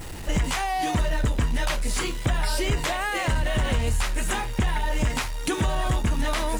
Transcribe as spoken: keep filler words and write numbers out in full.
Do whatever, whenever, cause she got she it. Got it. Cause I got it. Come on, come on.